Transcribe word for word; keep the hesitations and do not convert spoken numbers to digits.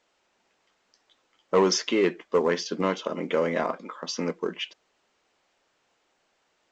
I was scared but wasted no time in going out and crossing the bridge.